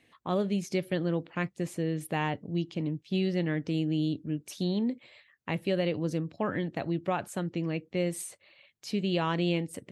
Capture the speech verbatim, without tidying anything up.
all of these different little practices that we can infuse in our daily routine. I feel that it was important that we brought something like this to the audience